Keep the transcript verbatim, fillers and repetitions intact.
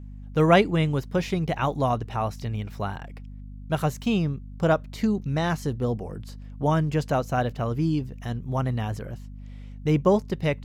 The right wing was pushing to outlaw the Palestinian flag. Mechazkim put up two massive billboards, one just outside of Tel Aviv and one in Nazareth. They both depict